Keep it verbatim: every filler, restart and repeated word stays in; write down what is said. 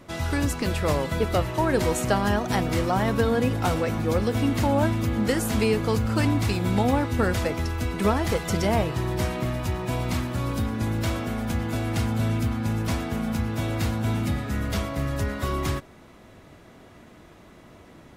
cruise control. If affordable style and reliability are what you're looking for, this vehicle couldn't be more perfect. Drive it today.